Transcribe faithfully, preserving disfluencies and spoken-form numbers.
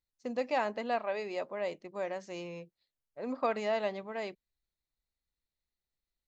Siento que antes la revivía por ahí, tipo era así, el mejor día del año por ahí.